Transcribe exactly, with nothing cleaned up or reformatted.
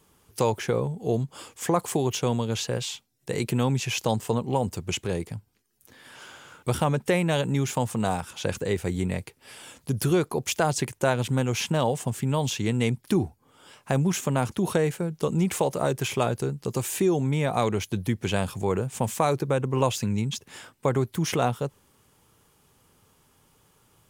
talkshow om vlak voor het zomerreces de economische stand van het land te bespreken. We gaan meteen naar het nieuws van vandaag, zegt Eva Jinek. De druk op staatssecretaris Menno Snel van Financiën neemt toe. Hij moest vandaag toegeven dat niet valt uit te sluiten dat er veel meer ouders de dupe zijn geworden van fouten bij de Belastingdienst, waardoor toeslagen